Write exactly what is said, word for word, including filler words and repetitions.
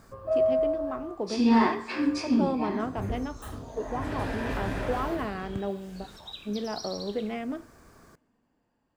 Chị thấy cái nước mắm của bên Chị Thái ạ, có thơ mà nó cảm thấy nó không được quá ngọt, à, quá là nồng, và hình như là ở Việt Nam á